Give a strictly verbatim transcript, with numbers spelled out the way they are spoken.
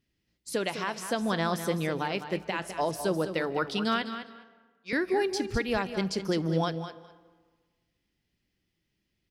So to have someone else in your life that that's also what they're working on, you're going to pretty authentically want